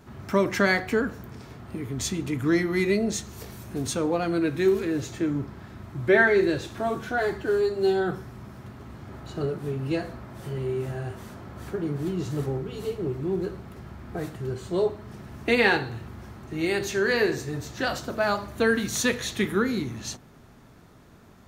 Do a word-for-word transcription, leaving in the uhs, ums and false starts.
protractor. You can see degree readings. And so what I'm going to do is to bury this protractor in there so that we get a uh, pretty reasonable reading. We move it right to the slope. And the answer is it's just about thirty-six degrees.